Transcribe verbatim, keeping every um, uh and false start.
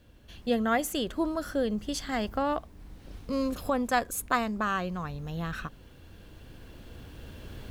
อย่างน้อยสี่ทุ่มเมื่อคืนพี่ชัยก็ควรจะสแตนบายหน่อยไหมอะค่ะ